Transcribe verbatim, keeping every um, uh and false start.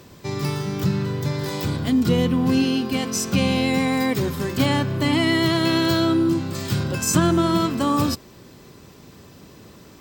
And did we get scared or forget them? But some of those